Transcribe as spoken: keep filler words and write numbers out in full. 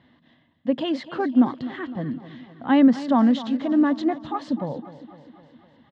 The case could not happen. I am astonished you can imagine it possible.